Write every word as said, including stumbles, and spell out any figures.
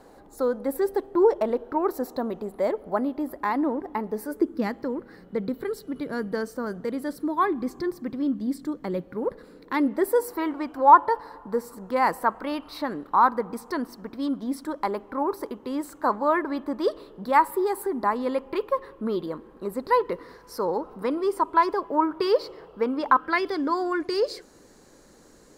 So this is the two electrode system it is there. One it is anode and this is the cathode. The difference between uh, the so there is a small distance between these two electrode, and this is filled with what? This gas separation or the distance between these two electrodes, it is covered with the gaseous dielectric medium. Is it right? So when we supply the voltage, when we apply the low voltage,